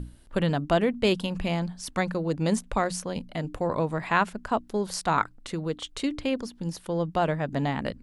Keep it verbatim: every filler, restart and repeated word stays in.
Put in a buttered baking pan, sprinkle with minced parsley, and pour over half a cupful of stock to which two tablespoons full of butter have been added.